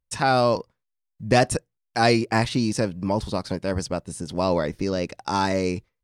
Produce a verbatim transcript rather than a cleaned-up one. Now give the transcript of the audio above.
how that's I actually have multiple talks with my therapist about this as well, where I feel like I